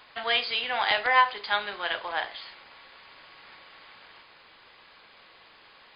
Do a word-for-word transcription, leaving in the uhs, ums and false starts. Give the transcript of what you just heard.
Way so you don't ever have to tell me what it was.